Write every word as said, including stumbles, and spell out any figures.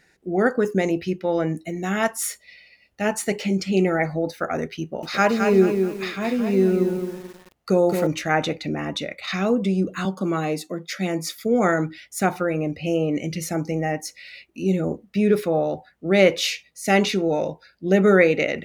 work with many people, and, and that's that's the container I hold for other people. How do how you, you how do you go, go from tragic to magic? How do you alchemize or transform suffering and pain into something that's, you know, beautiful, rich, sensual, liberated,